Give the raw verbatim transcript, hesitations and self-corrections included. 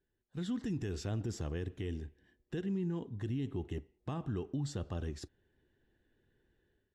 Resulta interesante saber que el término griego que Pablo usa para expresar